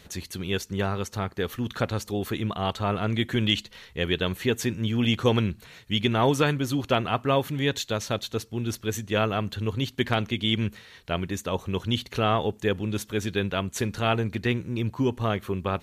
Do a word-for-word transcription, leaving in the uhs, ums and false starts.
sich zum ersten Jahrestag der Flutkatastrophe im Ahrtal angekündigt. Er wird am vierzehnten Juli kommen. Wie genau sein Besuch dann ablaufen wird, das hat das Bundespräsidialamt noch nicht bekannt gegeben. Damit ist auch noch nicht klar, ob der Bundespräsident am zentralen Gedenken im Kurpark von Bad